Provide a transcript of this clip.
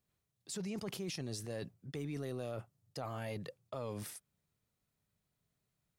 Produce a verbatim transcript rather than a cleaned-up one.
So the implication is that baby Layla died of